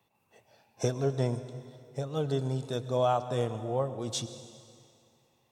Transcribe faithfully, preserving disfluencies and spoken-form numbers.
Hitler didn't, Hitler didn't need to go out there and war, which he